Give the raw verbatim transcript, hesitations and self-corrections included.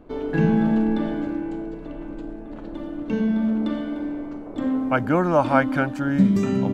I go to the high country